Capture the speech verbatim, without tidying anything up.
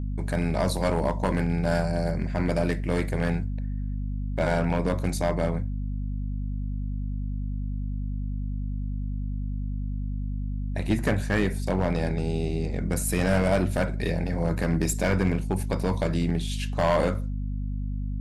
وكان أصغر وأقوى من محمد علي كلاي كمان، فالموضوع كان صعب أوي. أكيد كان خايف طبعا يعني، بس هنا بقى الفرق يعني هو كان بيستخدم الخوف كطاقة ليه مش كعائق.